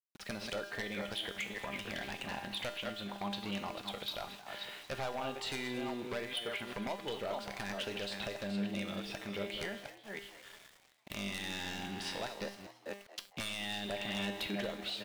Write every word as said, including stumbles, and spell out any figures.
it's going to start creating a prescription for me here, and I can add instructions and quantity and all that sort of stuff. If I wanted to write a prescription for multiple drugs, I can actually just type in the name of a second drug here, and select it, and I can add two drugs.